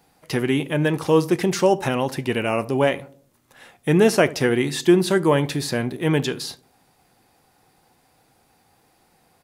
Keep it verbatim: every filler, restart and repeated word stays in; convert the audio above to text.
activity and then close the control panel to get it out of the way. In this activity, students are going to send images.